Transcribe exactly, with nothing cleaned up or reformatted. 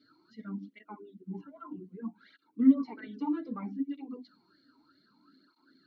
이란 기대감이 있는 상황이고요. 물론 제가 이전에도 말씀드린 것처럼